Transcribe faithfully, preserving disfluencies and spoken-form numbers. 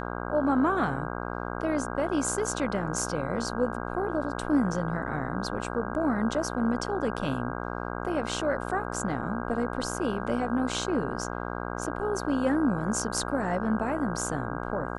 Oh, Mama, there is Betty's sister downstairs with the poor little twins in her arms, which were born just when Matilda came. They have short frocks now, but I perceive they have no shoes. Suppose we young ones subscribe and buy them some, poor